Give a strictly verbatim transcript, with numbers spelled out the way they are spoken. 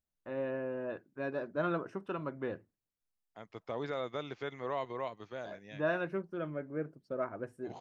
آه ده, ده, ده انا لما شفته لما كبرت. انت التعويذ على ده اللي فيلم رعب رعب فعلا يعني. ده انا شفته لما كبرت بصراحه، بس